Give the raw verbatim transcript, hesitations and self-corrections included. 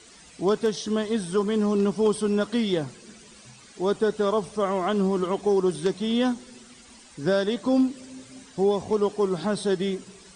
وتشمئز منه النفوس النقية وتترفع عنه العقول الزكية. ذلكم هو خلق الحسد